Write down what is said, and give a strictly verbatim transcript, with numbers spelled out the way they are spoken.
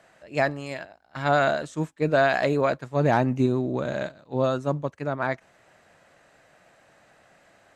يعني هاشوف كده أي وقت فاضي عندي و وأضبّط كده معاك